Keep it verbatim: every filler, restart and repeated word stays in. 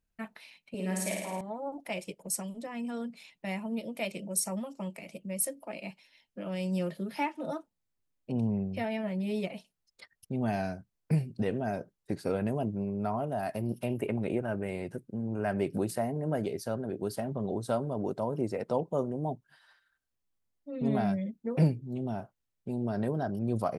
thì nó sẽ có cải thiện cuộc sống cho anh hơn, và không những cải thiện cuộc sống mà còn cải thiện về sức khỏe rồi nhiều thứ khác nữa. Ừ. Theo em là như vậy. Nhưng mà để mà thực sự là nếu mà nói là em em thì em nghĩ là về thức làm việc buổi sáng, nếu mà dậy sớm làm việc buổi sáng và ngủ sớm vào buổi tối thì sẽ tốt hơn, đúng không? Ừ, nhưng mà đúng. nhưng mà nhưng mà nếu làm như vậy